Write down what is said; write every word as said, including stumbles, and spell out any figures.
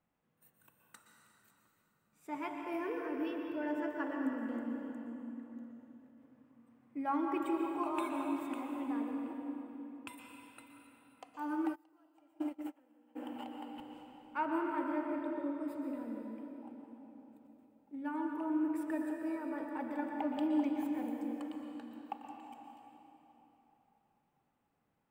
शहद पे हम अभी थोड़ा सा काला नमक डालेंगे। लौंग के चूरों को अब हम शहद में डालेंगे। अब हम इसको अच्छे से मिक्स कर देंगे। अब हम अदरक के टुकड़ों को इसमें डाल देंगे। लौंग को मिक्स कर चुके हैं, अब अदरक को भी मिक्स करेंगे।